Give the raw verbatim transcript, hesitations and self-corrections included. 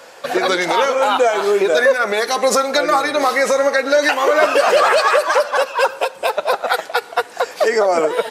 එතන ඉඳලා එතන ඉඳලා මේක ප්‍රසන් කරනවා හරියට මගේ සරම කැඩලා වගේ මම ලැබ්බා. ඒක වල